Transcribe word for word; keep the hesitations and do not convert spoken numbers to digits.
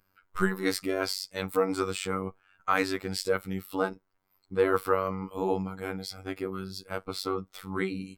previous guests and friends of the show, Isaac and Stephanie Flint. They're from, oh my goodness, I think it was episode three